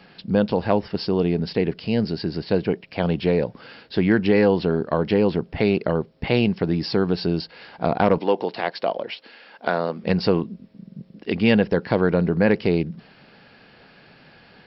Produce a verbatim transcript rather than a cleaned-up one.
mental health facility in the state of Kansas is the Sedgwick County Jail. So your jails are our jails are pay are paying for these services uh, out of local tax dollars. Um, and so, again, if they're covered under Medicaid,